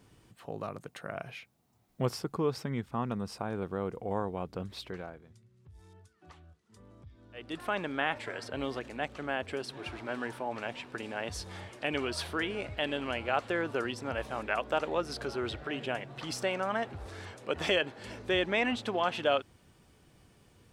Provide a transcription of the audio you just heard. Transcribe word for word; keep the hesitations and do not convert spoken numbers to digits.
pulled out of the trash. What's the coolest thing you found on the side of the road or while dumpster diving? I did find a mattress, and it was like a Nectar mattress, which was memory foam and actually pretty nice, and it was free. And then when I got there, the reason that I found out that it was is because there was a pretty giant pee stain on it, but they had they had managed to wash it out.